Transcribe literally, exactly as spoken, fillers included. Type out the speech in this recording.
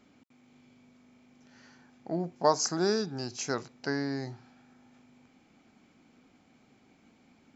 у последней черты